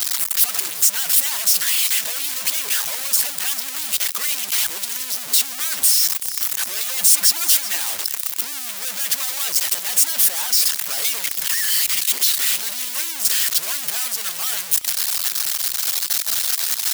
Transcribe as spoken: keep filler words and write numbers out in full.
fucking, it's not fast. Oh, you're looking almost ten pounds a week. Great. What'd you lose in two months? Where are you at six months from now? Hmm, way back to where I was. And that's not fast, right? If you lose twenty pounds in a month,